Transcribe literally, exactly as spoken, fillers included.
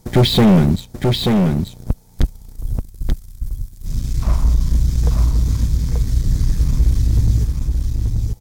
Doctor Simmons, Doctor Simmons.